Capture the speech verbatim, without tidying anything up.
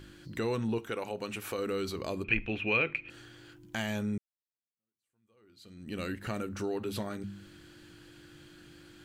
go and look at a whole bunch of photos of other people's work and from those and, you know, kind of draw design.